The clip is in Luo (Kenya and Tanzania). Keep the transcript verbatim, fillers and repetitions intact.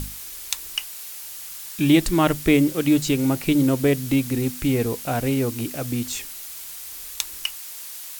Liet mar piny odiechieng' ma kiny nobed digri piero ariyo gi abich